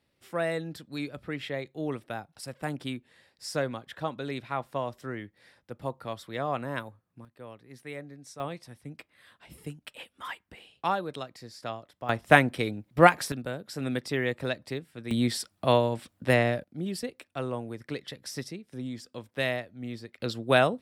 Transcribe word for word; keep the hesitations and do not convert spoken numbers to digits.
friend. We appreciate all of that. So thank you so much. Can't believe how far through the podcast we are now. My God, is the end in sight? I think I think it might be. I would like to start by thanking Braxton Burks and the Materia Collective for the use of their music, along with Glitch X City for the use of their music as well.